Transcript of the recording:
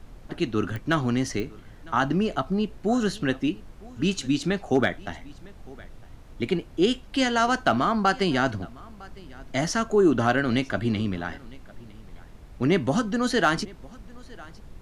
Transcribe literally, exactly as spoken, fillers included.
की दुर्घटना होने से आदमी अपनी पूर्व स्मृति बीच बीच में खो बैठता है, लेकिन एक के अलावा तमाम बातें याद हों, ऐसा कोई उदाहरण उन्हें कभी नहीं मिला है। उन्हें बहुत दिनों से रांची